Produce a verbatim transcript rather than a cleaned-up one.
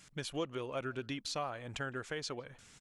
Miss Woodville uttered a deep sigh and turned her face away.